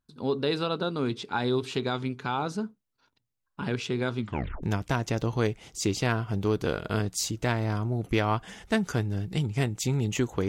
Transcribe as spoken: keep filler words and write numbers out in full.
ou dez horas da noite. Aí eu chegava em casa, aí eu chegava em casa。那大家都会写下很多的呃期待啊、目标啊，但可能哎，你看今年去回